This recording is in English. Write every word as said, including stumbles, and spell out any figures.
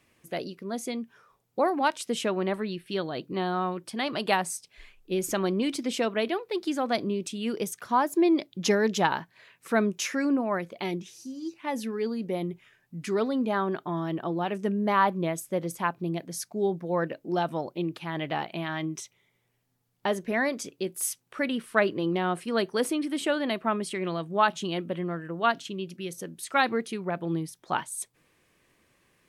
that you can listen or watch the show whenever you feel like. Now, tonight my guest is someone new to the show, but I don't think he's all that new to you. It's Cosmin Dzsurdzsa from True North, and he has really been drilling down on a lot of the madness that is happening at the school board level in Canada. And as a parent, it's pretty frightening. Now, if you like listening to the show, then I promise you're going to love watching it. But in order to watch, you need to be a subscriber to Rebel News Plus.